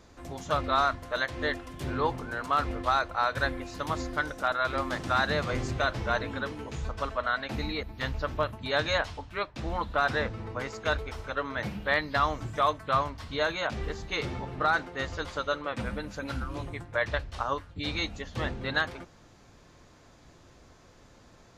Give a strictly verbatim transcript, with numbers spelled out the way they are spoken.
कोषागार, कलेक्ट्रेट, लोक निर्माण विभाग आगरा के समस्त खंड कार्यालयों में कार्य बहिष्कार कार्यक्रम को सफल बनाने के लिए जनसंपर्क किया गया। उपयुक्त पूर्ण कार्य बहिष्कार के क्रम में पेन डाउन, चौक डाउन किया गया। इसके उपरांत तहसील सदन में विभिन्न संगठनों की बैठक आहूत की गई, जिसमें दिनांक